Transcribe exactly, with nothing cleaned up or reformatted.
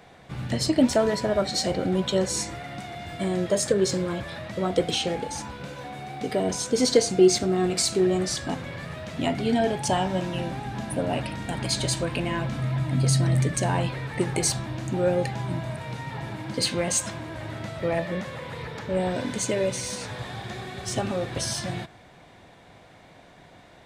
As you can tell, there's a lot of societal images, and that's the reason why I wanted to share this, because this is just based from my own experience. But yeah, do you know the time when you feel like nothing's just working out and just wanted to die, leave this world and just rest forever? Well, this series somehow represents